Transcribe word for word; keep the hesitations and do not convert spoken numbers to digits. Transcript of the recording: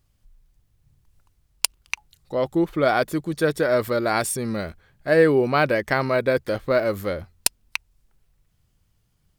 Kɔkuƒ ƒle atikutsetse eve le asime eye wòma ɖeka me ɖe teƒe eve.